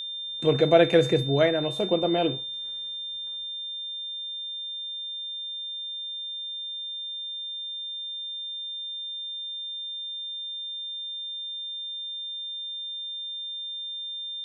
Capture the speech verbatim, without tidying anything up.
¿Por qué para crees que es buena? No sé, cuéntame algo.